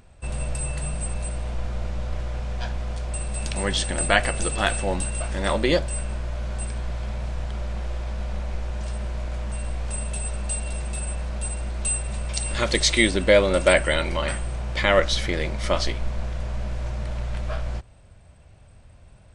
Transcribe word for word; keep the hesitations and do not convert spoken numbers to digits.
And we're just going to back up to the platform, and that'll be it. I have to excuse the bell in the background, my parrot's feeling fussy.